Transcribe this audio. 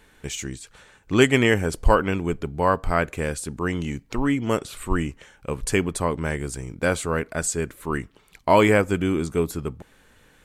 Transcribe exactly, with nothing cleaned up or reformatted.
Ministries. Ligonier has partnered with the Bar Podcast to bring you three months free of Table Talk magazine. That's right, I said free. All you have to do is go to the